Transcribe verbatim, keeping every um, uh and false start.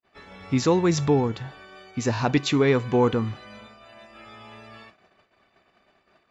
He's always bored. He's a habitué of boredom.